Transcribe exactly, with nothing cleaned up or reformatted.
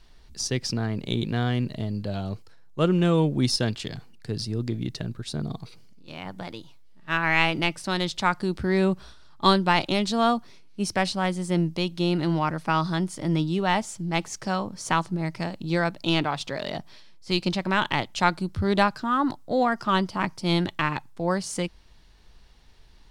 six nine eight nine and uh, let them know we sent you, because he'll give you ten percent off. Yeah, buddy. All right, next one is Chaco Peru, owned by Angelo. He specializes in big game and waterfowl hunts in the U S, Mexico, South America, Europe, and Australia. So you can check him out at chaco peru dot com or contact him at four six.